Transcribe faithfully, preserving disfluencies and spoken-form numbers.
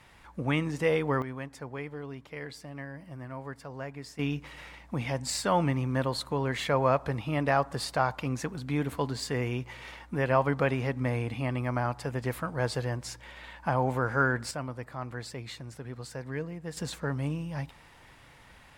Wednesday, where we went to Waverly Care Center and then over to Legacy. We had so many middle schoolers show up and hand out the stockings. It was beautiful to see that everybody had made, handing them out to the different residents. I overheard some of the conversations that people said, "Really, this is for me?" I